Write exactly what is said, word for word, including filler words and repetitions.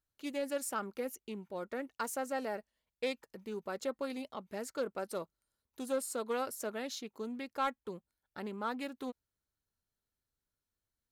कितें जर सामकेंच इम्पोर्टंट आसा जाल्यार एक दिवपाचे पयलीं अभ्यास करपाचो, तुजो सगळो सगळें शिकून बी काड तूं आनी मागीर तूं